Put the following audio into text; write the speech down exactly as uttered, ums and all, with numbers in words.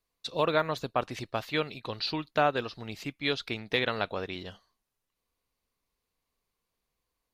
Órganos de participación y consulta de los municipios que integran la cuadrilla.